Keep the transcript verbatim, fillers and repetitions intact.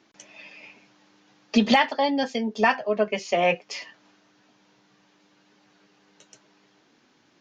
Die Blattränder sind glatt oder gesägt.